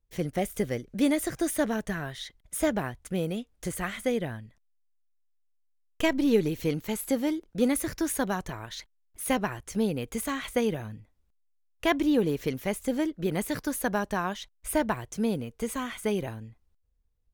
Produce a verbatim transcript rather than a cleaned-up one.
في الفستيفال بنسخته السبعة عشر سبعة ثمانية تسعة حزيران. كابريولي فيلم فستيفال بنسخته السبعة عشر سبعة ثمانية تسعة حزيران. كابريولي فيلم فستيفال بنسخته السبعة عشر سبعة ثمانية تسعة حزيران.